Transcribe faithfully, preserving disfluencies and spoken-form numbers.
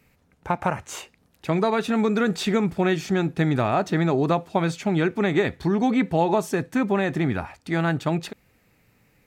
파파라치. 정답 아시는 분들은 지금 보내주시면 됩니다. 재미있는 오답 포함해서 총 열 분에게 불고기 버거 세트 보내드립니다. 뛰어난 정치